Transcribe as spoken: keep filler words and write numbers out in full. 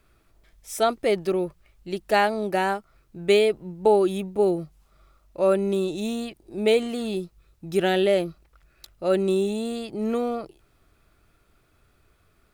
São Pedro likanga be bo ibo oni i meli giranlé oni i nu